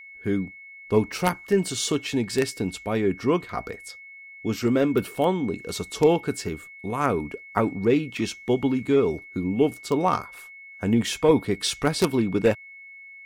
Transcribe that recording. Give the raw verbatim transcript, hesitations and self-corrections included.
who, though trapped into such an existence by her drug habit, was remembered fondly as a talkative, loud, outrageous, bubbly girl who loved to laugh, and who spoke expressively with her